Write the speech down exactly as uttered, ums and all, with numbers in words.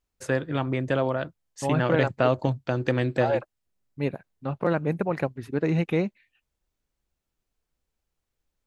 hacer el ambiente laboral No sin es por haber el estado ambiente. constantemente A ahí. ver, mira, no es por el ambiente porque al principio te dije que